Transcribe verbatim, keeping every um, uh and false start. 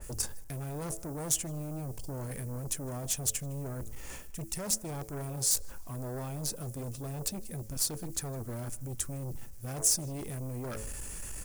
and I left the Western Union ploy and went to Rochester, New York, to test the apparatus on the lines of the Atlantic and Pacific Telegraph between that city and New York.